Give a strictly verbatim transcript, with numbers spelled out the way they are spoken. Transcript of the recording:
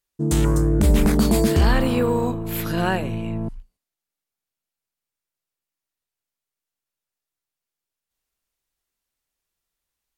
Radio frei.